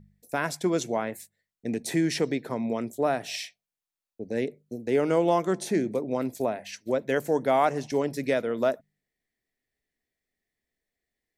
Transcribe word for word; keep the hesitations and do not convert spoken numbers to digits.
fast to his wife, and the two shall become one flesh. So they, they are no longer two, but one flesh. What therefore God has joined together, let